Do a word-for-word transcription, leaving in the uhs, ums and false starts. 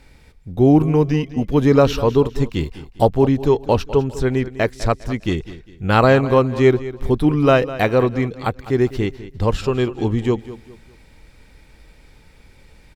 গৌরনদী উপজেলা সদর থেকে অপহৃত অষ্টম শ্রেণির এক ছাত্রীকে নারায়ণগঞ্জের ফতুল্লায় এগারো দিন আটকে রেখে ধর্ষণের অভিযোগ